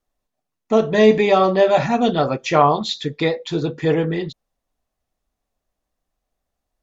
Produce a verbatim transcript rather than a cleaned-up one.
But maybe I'll never have another chance to get to the pyramids.